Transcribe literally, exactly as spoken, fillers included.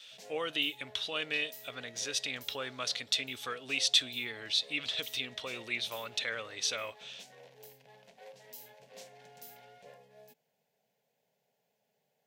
or the employment of an existing employee must continue for at least two years, even if the employee leaves voluntarily. So,